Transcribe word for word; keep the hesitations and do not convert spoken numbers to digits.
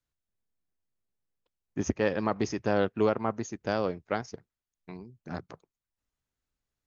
Dice que es más visitado, el lugar más visitado en Francia. Mm, ah, pa-